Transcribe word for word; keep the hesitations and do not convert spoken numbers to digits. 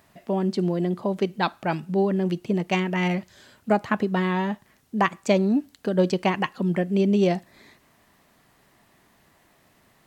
ព័ន្ធជាមួយនឹង โควิด สิบเก้า និងវិធានការដែលរដ្ឋាភិបាលដាក់ចេញក៏ដូចជាការដាក់កម្រិតនានា